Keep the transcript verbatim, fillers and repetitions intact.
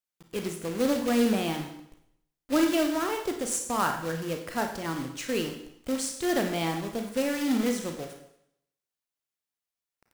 It is the little gray man. When he arrived at the spot where he had cut down the tree, there stood a man with a very miserable